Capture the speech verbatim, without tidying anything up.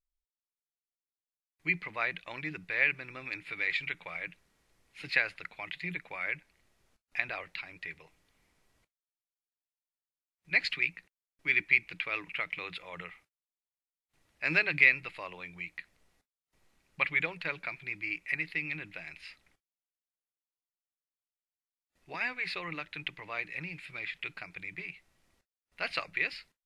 We provide only the bare minimum information required, such as the quantity required and our timetable. Next week, we repeat the twelve truckloads order, and then again the following week. But we don't tell Company B anything in advance. Why are we so reluctant to provide any information to Company B? That's obvious.